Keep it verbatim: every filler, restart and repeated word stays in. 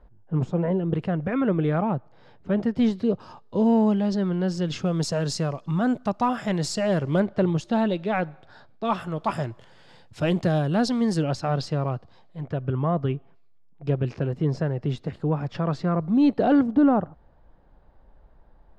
المصنعين الامريكان بيعملوا مليارات، فانت تيجي اوه لازم ننزل شوي من سعر السياره، ما انت طاحن السعر، ما انت المستهلك قاعد طاحن وطحن، فانت لازم ينزلوا اسعار السيارات. انت بالماضي قبل ثلاثين سنه تيجي تحكي واحد شرى سياره بمئة ألف دولار،